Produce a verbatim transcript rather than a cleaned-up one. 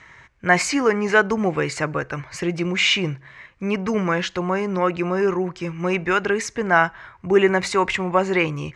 Носила, не задумываясь об этом, среди мужчин, не думая, что мои ноги, мои руки, мои бедра и спина были на всеобщем обозрении,